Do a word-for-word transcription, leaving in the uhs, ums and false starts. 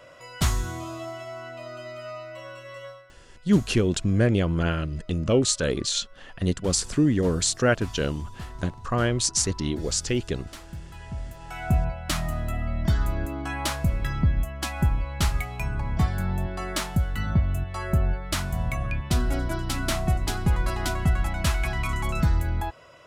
You killed many a man in those days, and it was through your stratagem that Priam's city was taken.